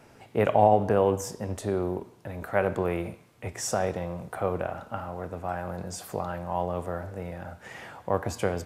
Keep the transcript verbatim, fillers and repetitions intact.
It all builds into an incredibly exciting coda uh, where the violin is flying all over. The uh, orchestra is